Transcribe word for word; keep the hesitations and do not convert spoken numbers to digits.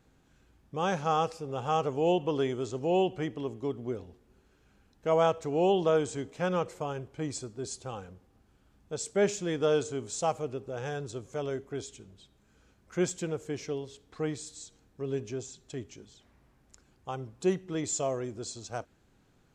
My heart and the heart of all believers, of all people of good will, go out to all those who cannot find peace at this time, especially those who have suffered at the hands of fellow Christians, Christian officials, priests, religious teachers. I'm deeply sorry this has happened.